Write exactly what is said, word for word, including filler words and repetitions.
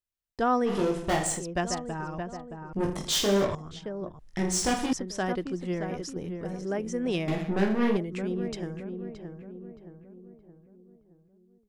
Dolly gave Bess his best bow, with the chill on, and Stuffy subsided luxuriously, with his legs in the air, murmuring in a dreamy tone.